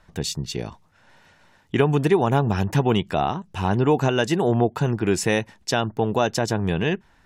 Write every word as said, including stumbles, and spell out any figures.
어떠신지요? 이런 분들이 워낙 많다 보니까 반으로 갈라진 오목한 그릇에 짬뽕과 짜장면을